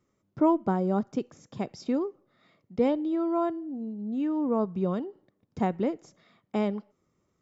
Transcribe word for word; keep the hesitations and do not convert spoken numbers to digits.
Probiotics Capsule Daneuron Neurobion Tablets and